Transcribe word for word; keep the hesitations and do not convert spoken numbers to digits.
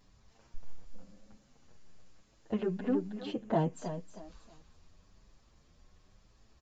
Люблю читать.